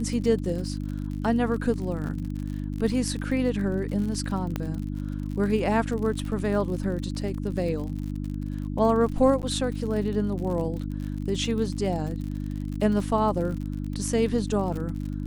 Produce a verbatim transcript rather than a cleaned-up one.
Since he did this, I never could learn, but he secreted her in this convent, where he afterwards prevailed with her to take the veil. While a report was circulated in the world that she was dead, and the father, to save his daughter,